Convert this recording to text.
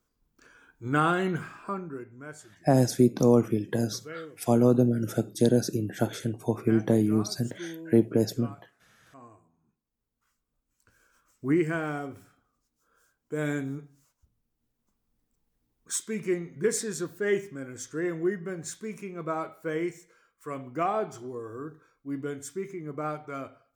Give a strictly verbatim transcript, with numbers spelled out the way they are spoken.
nine hundred messages. As with all filters, Available. follow the manufacturer's instruction for filter use and replacement. dot com. We have been speaking, this is a faith ministry, and we've been speaking about faith from God's Word. We've been speaking about the